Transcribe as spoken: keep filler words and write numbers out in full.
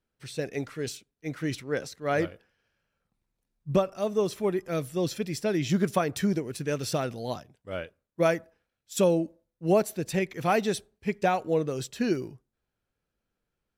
percent increase, increased risk, right? right? But of those forty, of those fifty studies, you could find two that were to the other side of the line. Right. Right. So what's the take? If I just picked out one of those two,